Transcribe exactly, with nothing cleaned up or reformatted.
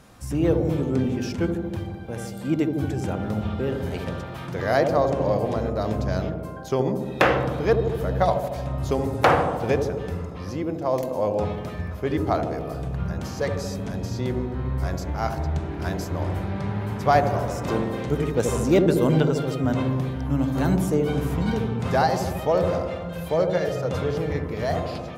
Sehr ungewöhnliches Stück, was jede gute Sammlung bereichert. dreitausend Euro, meine Damen und Herren, zum dritten verkauft. Zum dritten siebentausend Euro für die Palmweber. eins sechs, eins sieben, eins acht, eins neun. zweitausend. Wirklich was sehr Besonderes, was man nur noch ganz selten findet. Da ist Volker. Volker ist dazwischen gegrätscht.